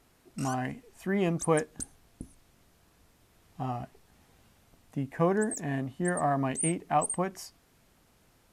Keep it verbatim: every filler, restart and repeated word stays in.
my three input uh, decoder, and here are my eight outputs.